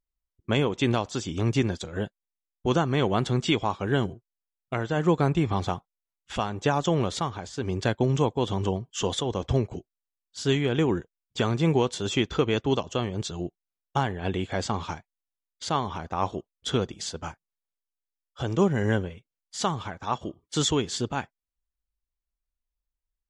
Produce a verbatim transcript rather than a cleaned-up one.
没有尽到自己应尽的责任，不但没有完成计划和任务，而在若干地方上反加重了上海市民在工作过程中所受的痛苦。十一月六日，蒋经国辞去特别督导专员职务，黯然离开上海，上海打虎彻底失败。很多人认为上海打虎之所以失败，